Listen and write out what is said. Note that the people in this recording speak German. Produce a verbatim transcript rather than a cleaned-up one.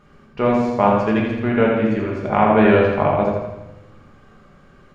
Jones waren Zwillingsbrüder, die sie U S A bei ihres Vaters